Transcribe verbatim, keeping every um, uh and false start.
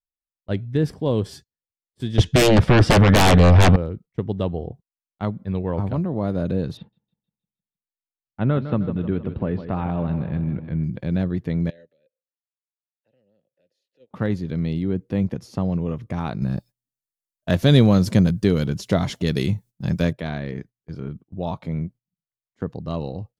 like this close to just being the first ever guy to have a triple double in the World I Cup. I wonder why that is. I know it's I know something to do with the play style and, and, and, and everything there, but I don't know. That's so crazy to me. You would think that someone would have gotten it. If anyone's going to do it, it's Josh Giddey. Like, that guy is a walking triple double.